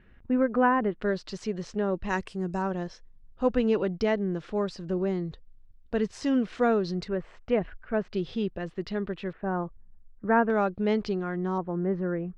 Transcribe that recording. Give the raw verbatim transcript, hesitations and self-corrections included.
We were glad at first to see the snow packing about us, hoping it would deaden the force of the wind, but it soon froze into a stiff, crusty heap as the temperature fell, rather augmenting our novel misery.